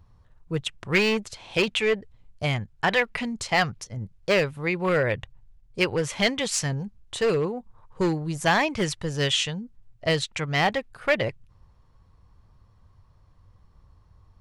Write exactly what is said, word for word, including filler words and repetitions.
which breathed hatred and utter contempt in every word. It was Henderson, too, who resigned his position as dramatic critic